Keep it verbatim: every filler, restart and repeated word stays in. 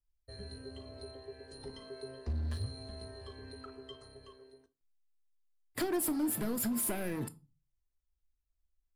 Code salutes those who served.